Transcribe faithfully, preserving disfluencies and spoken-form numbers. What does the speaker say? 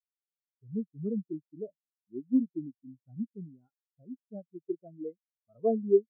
சென்னை குமரன் கோயில்ல ஒவ்வொரு பெண்ணுக்கும் தனித்தனியா கை காட்டி வச்சிருக்காங்களே, பரவாயில்லையே.